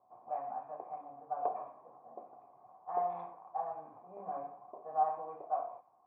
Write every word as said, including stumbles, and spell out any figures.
when I first came in development assistant. And um, you know that I've always felt